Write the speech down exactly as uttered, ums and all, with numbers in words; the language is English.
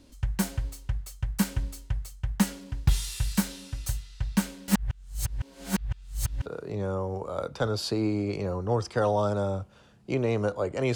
You know, uh, Tennessee, you know, North Carolina, you name it, like any